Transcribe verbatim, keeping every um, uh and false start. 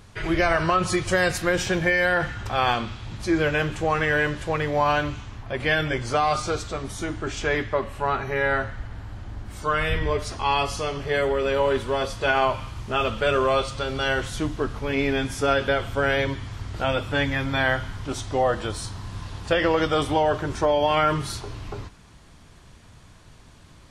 We got our Muncie transmission here. Um, it's either an M twenty or M twenty-one. Again, the exhaust system, super shape up front here. Frame looks awesome here where they always rust out. Not a bit of rust in there. Super clean inside that frame. Not a thing in there. Just gorgeous. Take a look at those lower control arms.